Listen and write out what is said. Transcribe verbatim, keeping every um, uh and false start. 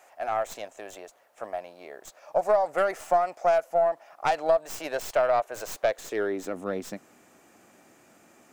an R C enthusiast for many years. Overall, very fun platform. I'd love to see this start off as a spec series of racing.